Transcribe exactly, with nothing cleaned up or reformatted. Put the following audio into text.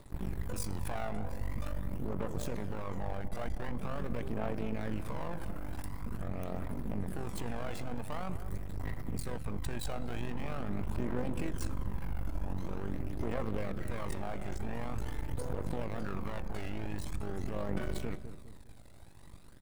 This is a farm Rebecca settled there. My great grandfather back in eighteen eighty-five. Uh, I'm the fourth generation on the farm. Myself and two sons are here now and a few grandkids. And, uh, we, we have about a thousand acres now. About five hundred of that we use for growing